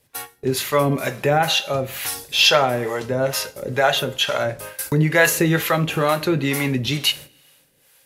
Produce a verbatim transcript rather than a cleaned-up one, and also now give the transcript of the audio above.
is from A Dash of Shy, or a dash, a dash of Chai. When you guys say you're from Toronto, do you mean the G T